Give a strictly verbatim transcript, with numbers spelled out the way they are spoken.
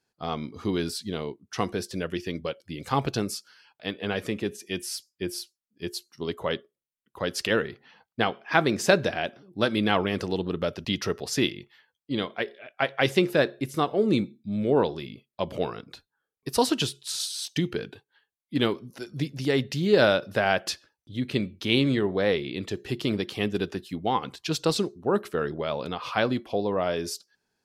um, who is, you know, Trumpist and everything but the incompetence. And and I think it's it's it's it's really quite quite scary. Now, having said that, let me now rant a little bit about the D C C C. You know, I, I I think that it's not only morally abhorrent, it's also just stupid. You know, the, the the idea that you can game your way into picking the candidate that you want just doesn't work very well in a highly polarized